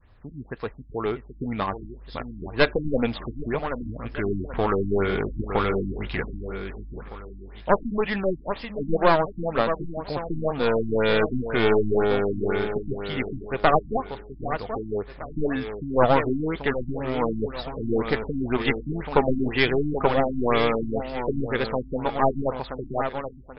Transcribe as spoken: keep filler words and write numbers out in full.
cette fois-ci pour le semi-marathon. Voilà. Exactement la même structure que pour le pour le dix kilomètres. Ensuite, module neuf, ensuite, on va voir ensemble un tout ce qui concerne donc le qui est préparatoire, quels sont leurs enjeux, quels sont les objectifs, comment les gérer, comment comment gérer ça ensemble avant la course préparatoire.